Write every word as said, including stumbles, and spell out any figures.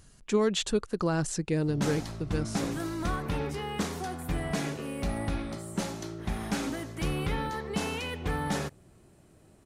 George took the glass again and raked the vessel.